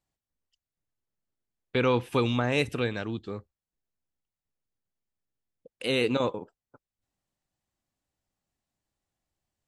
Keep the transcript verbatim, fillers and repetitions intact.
pero fue un maestro de Naruto. Eh, no,